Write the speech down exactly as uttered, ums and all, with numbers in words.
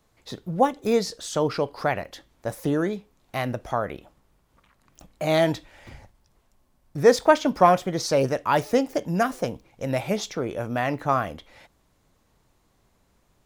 So what is social credit? The theory and the party. And this question prompts me to say that I think that nothing in the history of mankind